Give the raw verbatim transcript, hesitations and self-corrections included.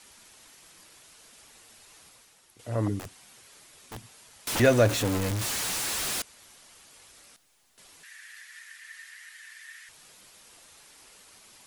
Anladım. Yaz akşamı yani.